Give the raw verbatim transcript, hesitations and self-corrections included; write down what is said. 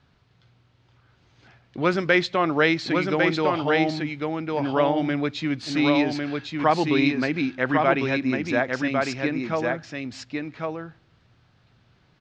It wasn't based on race, so you go into a race, so you go into a home in which you would see is probably maybe everybody had the exact same skin color.